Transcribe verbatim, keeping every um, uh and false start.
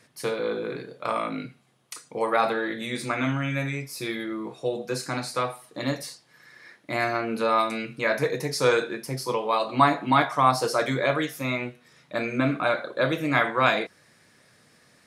to, um, or rather use my memory maybe to hold this kind of stuff in it. And um, yeah, it, it takes a it takes a little while. My my process, I do everything and mem I, everything I write.